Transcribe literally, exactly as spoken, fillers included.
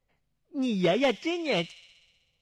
你爷爷真年